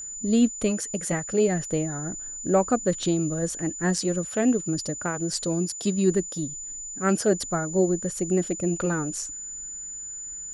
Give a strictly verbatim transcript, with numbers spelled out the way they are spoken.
Leave things exactly as they are, lock up the chambers, and as you're a friend of Mister Cardlestone's, give you the key. Answered Spargo with a significant glance.